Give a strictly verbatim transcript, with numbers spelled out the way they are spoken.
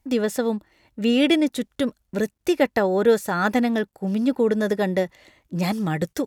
ദിവസവും വീടിന് ചുറ്റും വൃത്തികെട്ട ഓരോ സാധനങ്ങൾ കുമിഞ്ഞുകൂടുന്നത് കണ്ട് ഞാൻ മടുത്തു.